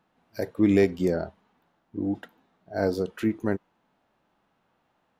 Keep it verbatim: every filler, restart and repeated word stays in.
Aquilegia root as a treatment